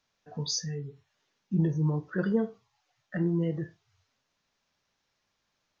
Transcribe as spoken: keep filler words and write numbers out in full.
Conseil, il ne vous manque plus rien, ami Ned ?